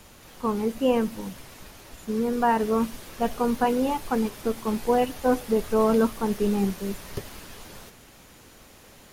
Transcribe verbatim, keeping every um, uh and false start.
Con el tiempo, sin embargo, la compañía conectó con puertos de todos los continentes.